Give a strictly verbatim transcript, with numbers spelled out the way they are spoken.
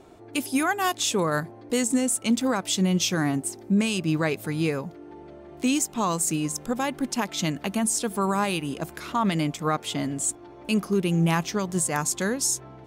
If you're not sure, business interruption insurance may be right for you. These policies provide protection against a variety of common interruptions, including natural disasters,